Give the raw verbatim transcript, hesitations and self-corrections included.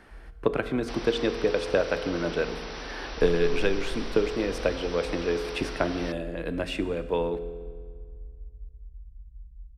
Potrafimy skutecznie odpierać te ataki menadżerów. Że już, to już nie jest tak, że właśnie, że jest wciskanie na siłę, bo